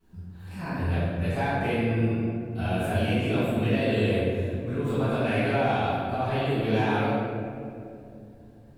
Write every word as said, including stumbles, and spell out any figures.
นะครับแต่ถ้าเป็นเอ่อสัตว์เลี้ยงที่เราคุมไม่ได้เลยไม่รู้ส่งมาตอนไหนก็ก็ให้ยืดเวลาแล้ว